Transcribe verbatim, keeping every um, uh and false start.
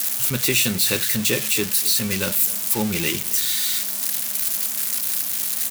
mathematicians had conjectured similar formulae.